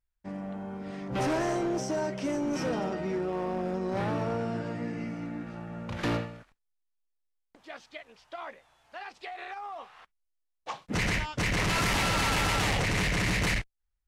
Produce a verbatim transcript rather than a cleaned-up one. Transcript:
Ten seconds of your life. Just getting started. Let's get it on!